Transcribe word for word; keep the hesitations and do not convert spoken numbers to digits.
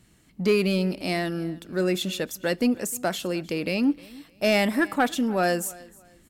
dating and relationships, but I think especially dating. And her question was,